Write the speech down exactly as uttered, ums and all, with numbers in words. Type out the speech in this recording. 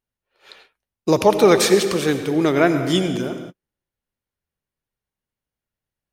La porta d'accés presenta una gran llinda.